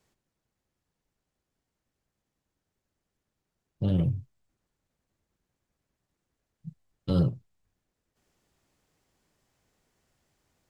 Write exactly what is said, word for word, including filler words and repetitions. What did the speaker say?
อืมอืม